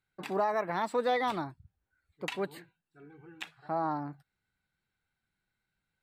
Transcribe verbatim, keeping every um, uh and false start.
तो पूरा अगर घास हो जाएगा ना तो कुछ हाँ